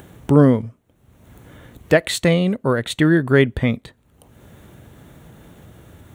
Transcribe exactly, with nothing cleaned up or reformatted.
broom, deck stain or exterior grade paint,